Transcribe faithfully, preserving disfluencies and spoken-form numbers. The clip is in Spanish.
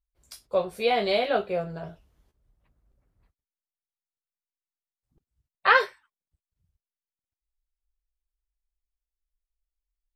¿Confía en él o qué onda? ¡Ah!